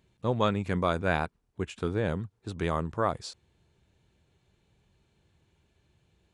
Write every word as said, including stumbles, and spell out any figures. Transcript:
No money can buy that which to them is beyond price.